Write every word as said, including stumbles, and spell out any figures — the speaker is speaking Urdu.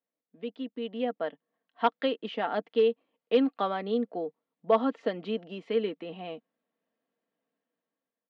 ویکیپیڈیا پر حق اشاعت کے ان قوانین کو بہت سنجیدگی سے لیتے ہیں۔